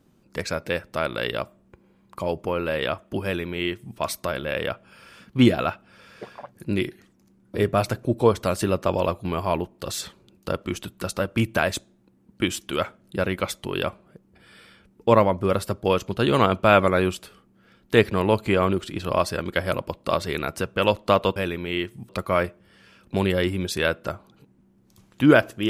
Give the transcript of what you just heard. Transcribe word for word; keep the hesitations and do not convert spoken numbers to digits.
tiedätkö, tehtaille ja kaupoille ja puhelimiin vastailee ja vielä, niin ei päästä kukoistaan sillä tavalla, kun me haluttaisiin tai pystyttäisiin tai pitäisi pystyä ja rikastua ja oravan pyörästä pois, mutta jonain päivänä just teknologia on yksi iso asia, mikä helpottaa siinä, että se pelottaa puhelimia, totta kai monia ihmisiä, että työt vie